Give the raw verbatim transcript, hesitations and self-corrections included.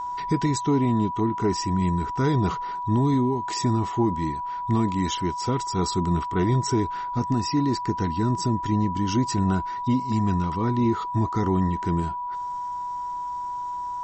Эта история не только о семейных тайнах, но и о ксенофобии. Многие швейцарцы, особенно в провинции, относились к итальянцам пренебрежительно и именовали их макаронниками.